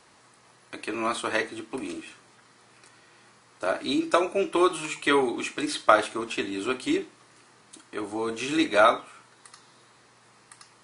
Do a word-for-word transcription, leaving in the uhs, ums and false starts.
aqui no nosso Rack de plugins. Tá? E então, com todos os, que eu, os principais que eu utilizo aqui, eu vou desligá-los.